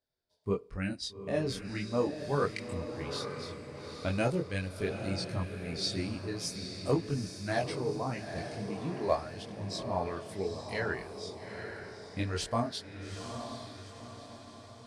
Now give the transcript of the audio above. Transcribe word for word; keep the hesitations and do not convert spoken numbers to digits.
footprints as remote work increases. Another benefit these companies see is the open natural light that can be utilized in smaller floor areas. In response